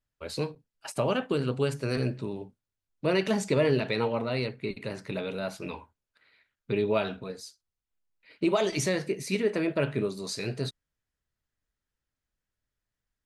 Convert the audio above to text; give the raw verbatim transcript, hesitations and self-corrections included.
Eso, hasta ahora pues lo puedes tener en tu... Bueno, hay clases que valen la pena guardar y hay clases que la verdad no. Pero igual, pues... Igual, y sabes qué, sirve también para que los docentes